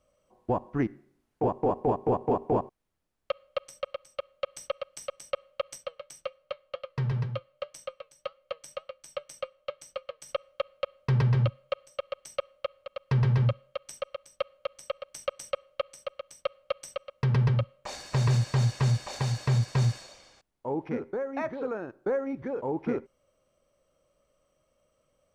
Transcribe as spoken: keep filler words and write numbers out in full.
One, three, one, one, one, one, one, one. Okay, very excellent, good. Very good. Okay.